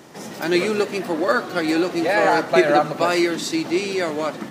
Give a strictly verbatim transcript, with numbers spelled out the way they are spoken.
And are you looking for work? Are you looking yeah, for people to buy your C D or what?